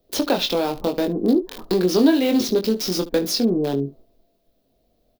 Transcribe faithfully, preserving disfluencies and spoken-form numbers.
Zuckersteuer verwenden, um gesunde Lebensmittel zu subventionieren.